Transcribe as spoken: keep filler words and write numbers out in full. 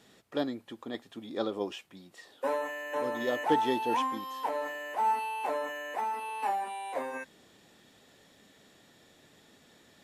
planning to connect it to the L F O speed or the arpeggiator speed.